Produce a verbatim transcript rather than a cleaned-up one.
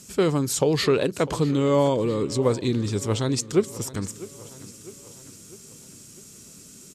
von Social Entrepreneur oder sowas ähnliches. Wahrscheinlich trifft das ganz